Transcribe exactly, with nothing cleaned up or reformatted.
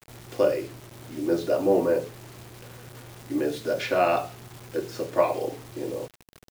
play. You miss that moment, you miss that shot, it's a problem, you know.